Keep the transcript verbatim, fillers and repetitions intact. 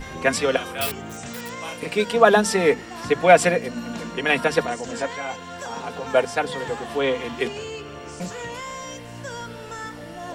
que han sido elaborados. ¿Qué, qué balance se puede hacer en, en primera instancia para comenzar ya a, a conversar sobre lo que fue el, el